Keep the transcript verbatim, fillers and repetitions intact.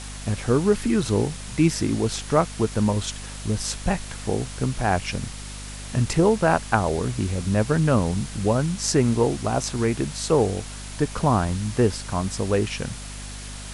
At her refusal, Disi was struck with the most respectful compassion. Until that hour he had never known one single lacerated soul decline this consolation.